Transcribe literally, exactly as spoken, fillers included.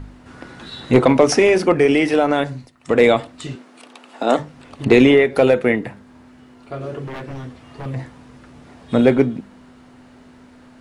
ये कंपल्सरी है, इसको डेली चलाना पड़ेगा जी। हाँ डेली एक कलर प्रिंट, कलर ब्लैक मतलब